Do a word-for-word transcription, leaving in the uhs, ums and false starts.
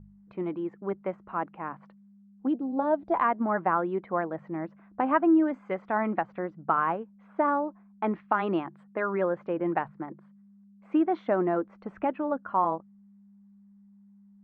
opportunities with this podcast. We'd love to add more value to our listeners by having you assist our investors buy, sell, and finance their real estate investments. See the show notes to schedule a call